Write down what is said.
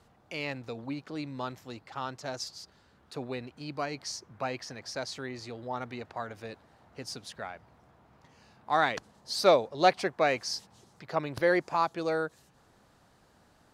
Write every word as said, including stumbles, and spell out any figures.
and the weekly, monthly contests to win e-bikes, bikes, and accessories. You'll want to be a part of it. Hit subscribe. All right, so electric bikes becoming very popular.